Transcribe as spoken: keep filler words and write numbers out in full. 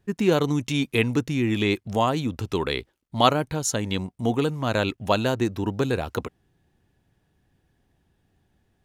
ആയിരത്തി അറുന്നൂറ്റി എൺപത്തിയേഴിലെ വായ് യുദ്ധത്തോടെ മറാഠാ സൈന്യം മുഗളന്മാരാൽ വല്ലാതെ ദുർബലരാക്കപ്പെട്ടു.